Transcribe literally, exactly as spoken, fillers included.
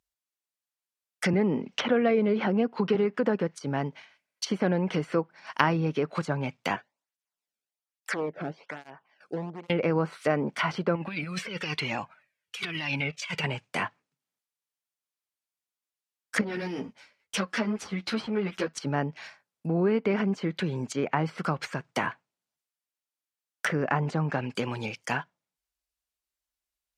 그는 캐롤라인을 향해 고개를 끄덕였지만 시선은 계속 아이에게 고정했다. 그의 가시가 온분을 에워싼 가시덩굴 요새가 되어 캐롤라인을 차단했다. 그녀는 격한 질투심을 느꼈지만 뭐에 대한 질투인지 알 수가 없었다. 그 안정감 때문일까?